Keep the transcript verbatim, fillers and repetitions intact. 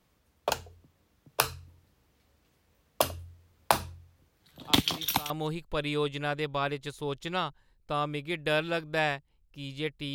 अपनी सामूहिक परियोजना दे बारे च सोचनां तां मिगी डर लगदा ऐ की जे टीम